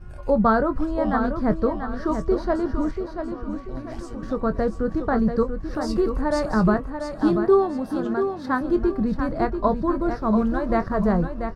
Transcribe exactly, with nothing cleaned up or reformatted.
ও বারো ভূঁইয়া নামে খ্যাত শক্তিশালী শক্তিশালী পোষকতায় প্রতিপালিত সঙ্গীত ধারায় আবার হিন্দু ও মুসলমান সাংগীতিক রীতির এক অপূর্ব সমন্বয় দেখা যায়।